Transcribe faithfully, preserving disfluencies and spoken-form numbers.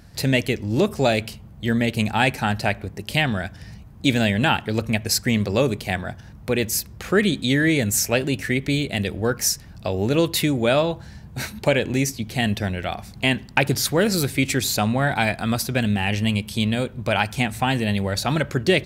to make it look like you're making eye contact with the camera, even though you're not. You're looking at the screen below the camera. But it's pretty eerie and slightly creepy, and it works a little too well, but at least you can turn it off. And I could swear this is a feature somewhere. I, I must have been imagining a keynote, but I can't find it anywhere. So I'm gonna predict